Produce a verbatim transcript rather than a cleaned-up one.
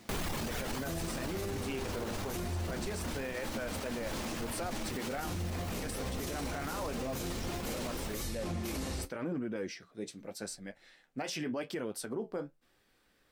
двенадцать страниц людей, которые выходят на протесты, это стали WhatsApp, Telegram. Сейчас Telegram-каналы, главные информации для людей со стороны, наблюдающих за этими процессами, начали блокироваться группы.